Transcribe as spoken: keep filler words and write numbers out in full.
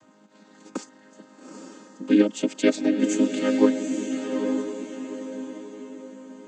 Бьется в тесной печурке огонь.